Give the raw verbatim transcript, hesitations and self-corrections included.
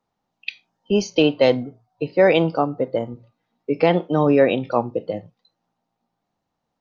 He stated, If you're incompetent, you can't know you're incompetent.